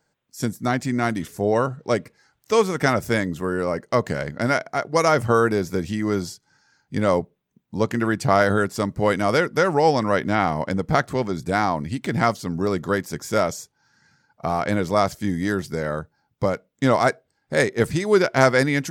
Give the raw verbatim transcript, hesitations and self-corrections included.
since nineteen ninety-four. Like, those are the kind of things where you're like, okay. And I, I, what I've heard is that he was, you know, looking to retire at some point. Now they're they're rolling right now, and the Pac twelve is down. He can have some really great success uh, in his last few years there. But you know, I hey, if he would have any